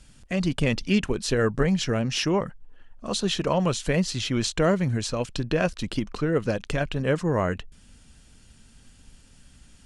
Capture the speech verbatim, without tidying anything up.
And he can't eat what Sarah brings her, I'm sure. Else I should almost fancy she was starving herself to death to keep clear of that Captain Everard.